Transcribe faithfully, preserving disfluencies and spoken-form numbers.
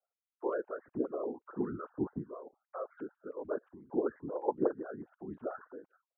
Poeta śpiewał, król nasłuchiwał, a wszyscy obecni głośno objawiali swój zachwyt.